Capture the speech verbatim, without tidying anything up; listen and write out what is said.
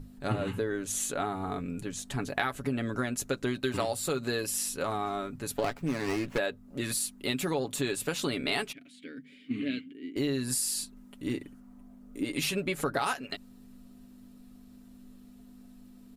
Uh, mm-hmm. There's um, there's tons of African immigrants, but there's there's also this uh, this black community that is integral to, especially in Manchester, mm-hmm. that is it, it shouldn't be forgotten.